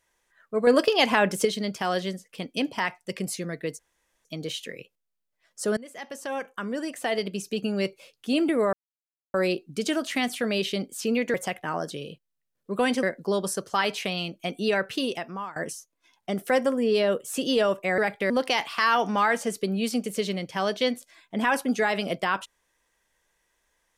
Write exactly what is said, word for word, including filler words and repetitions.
where we're looking at how decision intelligence can impact the consumer goods industry. So in this episode, I'm really excited to be speaking with Guillaume Derori, Digital Transformation Senior Director of Technology. We're going to learn global supply chain and E R P at Mars. And Fred Lelio, C E O of Air Director, look at how Mars has been using decision intelligence and how it's been driving adoption